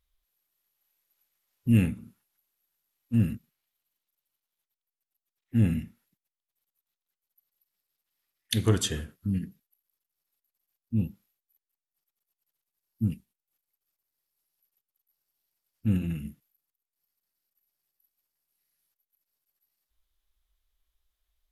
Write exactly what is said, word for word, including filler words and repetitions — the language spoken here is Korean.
음, 음, 음. 그렇지. 음, 음, 음, 음,